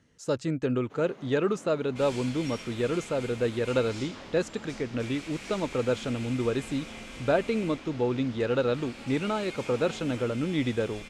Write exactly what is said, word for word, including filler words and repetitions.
ಸಚಿನ್ ತೆಂಡೂಲ್ಕರ್ ಎರಡು ಸಾವಿರದ ಒಂದು ಮತ್ತು ಎರಡು ಸಾವಿರದ ಎರಡರಲ್ಲಿ ಟೆಸ್ಟ್ ಕ್ರಿಕೆಟ್ನಲ್ಲಿ ಉತ್ತಮ ಪ್ರದರ್ಶನ ಮುಂದುವರಿಸಿ, ಬ್ಯಾಟಿಂಗ್ ಮತ್ತು ಬೌಲಿಂಗ್ ಎರಡರಲ್ಲೂ ನಿರ್ಣಾಯಕ ಪ್ರದರ್ಶನಗಳನ್ನು ನೀಡಿದರು.